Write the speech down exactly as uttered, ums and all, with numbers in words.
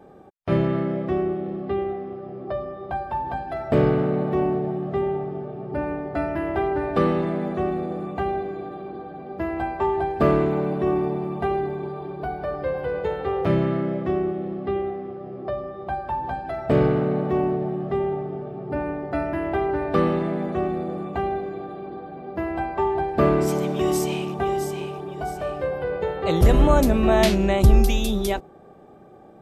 Alam mo naman na hindi ako